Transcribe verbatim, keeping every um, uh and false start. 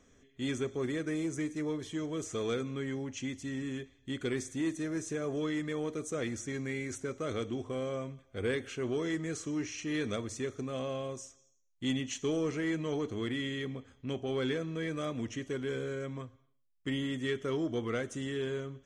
И заповедаете во всю вселенную учите, и креститевся во имя от Отца и Сына и Святаго Духа, рекше во имя сущее на всех нас. И ничто же иного творим, но повеленное нам учителем. Придет, уба, братья,